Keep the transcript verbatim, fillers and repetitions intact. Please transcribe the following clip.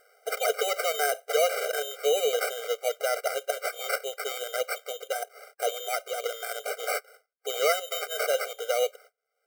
My thoughts on that, Josh and Goro listeners of the podcast, I hope that's useful to you and help you think about how you might be able to manage this for your own business as you develop